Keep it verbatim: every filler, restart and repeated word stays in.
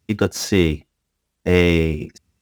let's see, a